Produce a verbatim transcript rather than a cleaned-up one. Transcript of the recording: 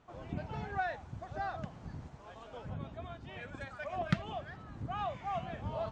Let's go, Red! Push up! Come on, come on, G! Go, go, go, man!